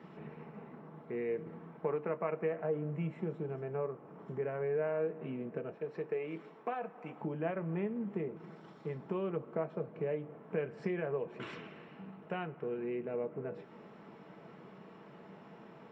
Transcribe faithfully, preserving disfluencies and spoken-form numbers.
Eh, por otra parte, hay indicios de una menor gravedad y de internación C T I, particularmente en todos los casos que hay tercera dosis, tanto de la vacunación